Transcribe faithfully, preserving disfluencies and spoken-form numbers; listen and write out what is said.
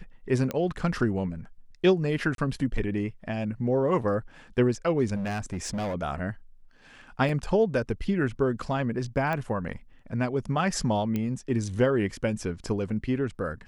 is an old countrywoman, ill-natured from stupidity, and, moreover, there is always a nasty smell about her. I am told that the Petersburg climate is bad for me, and that with my small means it is very expensive to live in Petersburg.